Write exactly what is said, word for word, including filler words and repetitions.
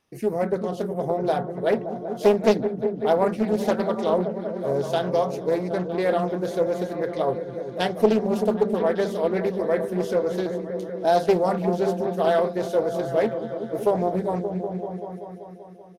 If you've heard the concept of a home lab, right? Same thing. I want you to set up a cloud uh, sandbox where you can play around with the services in the cloud. Thankfully, most of the providers already provide free services as they want users to try out their services, right? Before moving on.